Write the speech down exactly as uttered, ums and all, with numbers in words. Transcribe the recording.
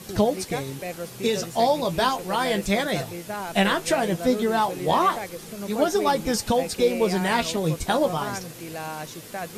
Colts game is all about Ryan Tannehill, and I'm trying to figure out why. It wasn't like this Colts game was a nationally televised.